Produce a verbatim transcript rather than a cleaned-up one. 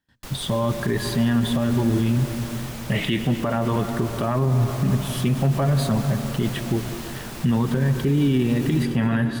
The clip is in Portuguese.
só crescendo, só evoluindo. Aqui comparado ao outro que eu tava, sem comparação, cara. Porque, tipo, no outro é aquele, é aquele esquema, né?